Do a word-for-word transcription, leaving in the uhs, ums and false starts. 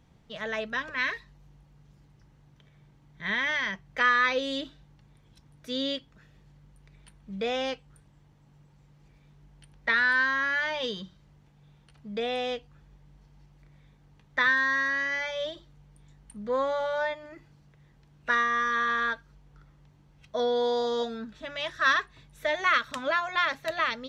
มีอะไรบ้างนะอ่าไก่จิกเด็กตายเด็กตายบนปากโอ่งใช่ไหมคะสระของเราล่ะสระมี